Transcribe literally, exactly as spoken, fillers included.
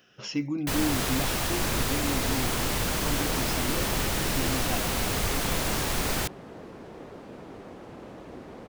Segundo Marco